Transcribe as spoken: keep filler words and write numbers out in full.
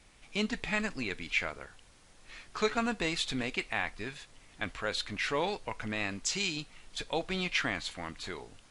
independently of each other. Click on the base to make it active, and press Control or Command T to open your Transform tool.